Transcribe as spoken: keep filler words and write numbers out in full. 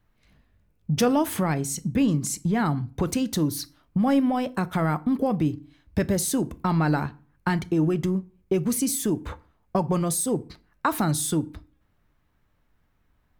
Jollof rice, beans, yam, potatoes, moi moi, akara, nkwobi, pepper soup, amala, and ewedu, egusi soup, ogbono soup, afan soup.